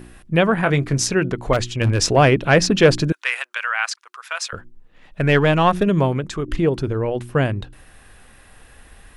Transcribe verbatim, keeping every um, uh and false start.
Never having considered the question in this light, I suggested that they had better ask the professor, and they ran off in a moment to appeal to their old friend.